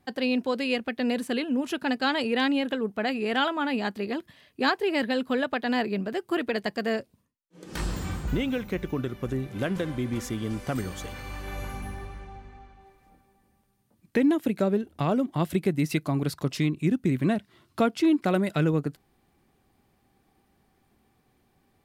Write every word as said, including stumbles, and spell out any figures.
யாத்திரையின் போது ஏற்பட்ட நெரிசலில் நூற்றுக்கணக்கான ஈரானியர்கள் உட்பட ஏராளமான யாத்ரிகள் யாத்ரிகர்கள் கொல்லப்பட்டனர் என்பது குறிப்பிடத்தக்கது. நீங்கள் கேட்டுக்கொண்டிருப்பது லண்டன் பிபிசியின் தமிழோசை. தென்னாப்பிரிக்காவில் ஆளும் ஆப்பிரிக்க தேசிய காங்கிரஸ் கட்சியின் இரு பிரிவினர் கட்சியின் தலைமை அலுவலக